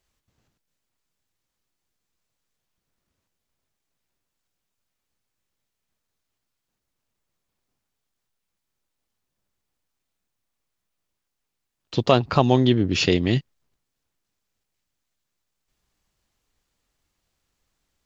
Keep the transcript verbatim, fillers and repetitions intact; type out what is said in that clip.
Tutankamon gibi bir şey mi?